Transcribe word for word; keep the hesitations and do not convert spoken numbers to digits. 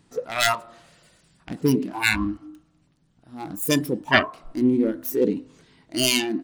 of, I think, um, uh, Central Park in New York City. And